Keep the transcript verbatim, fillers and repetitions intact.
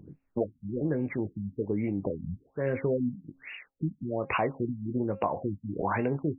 我也能进行这个运动。虽然说我台词一定的保护自己，我还能进行